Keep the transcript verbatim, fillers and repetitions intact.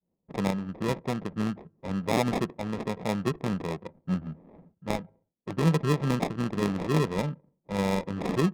gekanaliseerd komt of niet, en waarom is het anders dan gewoon dit punt hebben? Mm-hmm. Nou, ik denk dat heel veel mensen zich niet realiseren, uh, een steek